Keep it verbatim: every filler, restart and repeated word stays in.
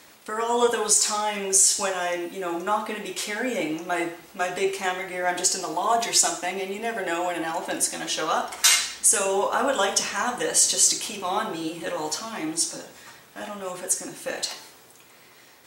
For all of those times when I'm, you know, not going to be carrying my, my big camera gear, I'm just in the lodge or something, and you never know when an elephant's going to show up. So I would like to have this just to keep on me at all times, but I don't know if it's going to fit.